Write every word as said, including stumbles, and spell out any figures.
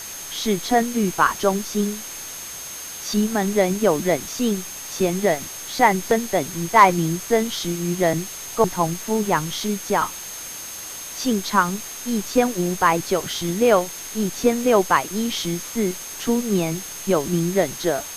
史称律法中心。其门人有忍信、贤忍、善尊等一代名僧十余人，共同敷扬施教。庆长一千五百九十六、一千六百一十四初年，有名忍者，